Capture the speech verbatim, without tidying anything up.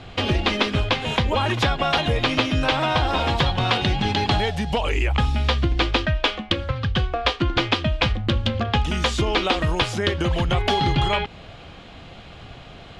Eddie Boy Guizot la Rosée de Monaco le grand